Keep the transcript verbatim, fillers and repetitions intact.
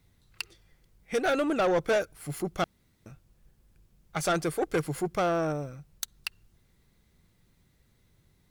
Henanum na wope fufu pa. Asante fo pe fufu pa.